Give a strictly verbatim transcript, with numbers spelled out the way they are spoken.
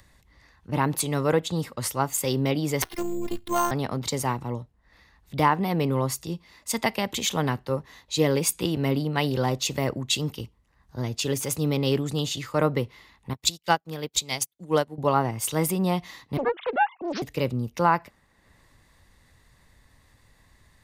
V rámci novoročních oslav se jmelí ze stromů rituálně odřezávalo. V dávné minulosti se také přišlo na to, že listy jmelí mají léčivé účinky. Léčily se s nimi nejrůznější choroby, například měly přinést úlevu bolavé slezině nebo krevní tlak